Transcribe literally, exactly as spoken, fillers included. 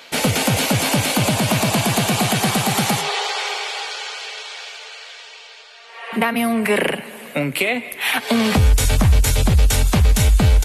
Dame un grr. ¿Un qué? Un